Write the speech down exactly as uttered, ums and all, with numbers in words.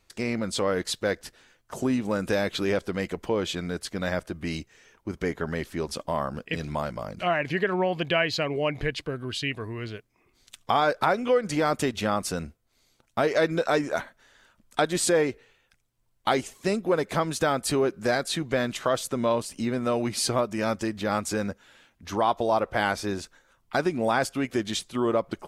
game, and so I expect Cleveland to actually have to make a push, and it's going to have to be with Baker Mayfield's arm if, in my mind. All right, if you're going to roll the dice on one Pittsburgh receiver, who is it? I, I'm going Deontay Johnson. I, I, I, I just say I think when it comes down to it, that's who Ben trusts the most, even though we saw Deontay Johnson drop a lot of passes. I think last week they just threw it up the